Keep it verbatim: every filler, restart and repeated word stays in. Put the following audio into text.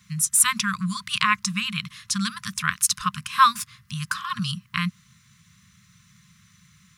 center will be activated to limit the threats to public health, the economy, and